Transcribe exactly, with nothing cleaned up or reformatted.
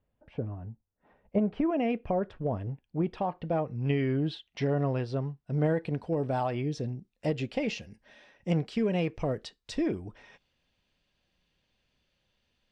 on. In Q and A Part one, we talked about news, journalism, American core values, and education. In Q and A Part two,